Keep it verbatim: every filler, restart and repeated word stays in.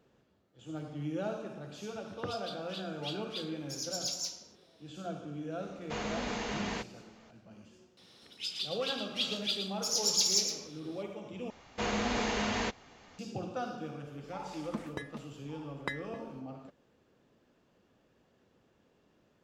Es una actividad que tracciona toda la cadena de valor que viene detrás. Y es una actividad que beneficia al país. La buena noticia en este marco es que el Uruguay continúa. Es importante reflejarse y ver lo que está sucediendo alrededor, enmarcar